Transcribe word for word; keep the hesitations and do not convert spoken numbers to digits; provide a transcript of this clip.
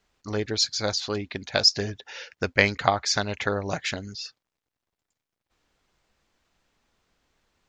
later successfully contested the Bangkok senator elections.